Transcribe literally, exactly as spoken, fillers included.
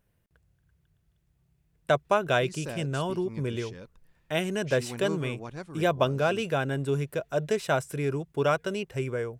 टप्पा गाइकी खे नओं रूप मिलियो ऐं हिन दशकनि में इहा बंगाली गाननि जो हिक अधु शास्त्रीय रूप पुरातनी ठही वियो।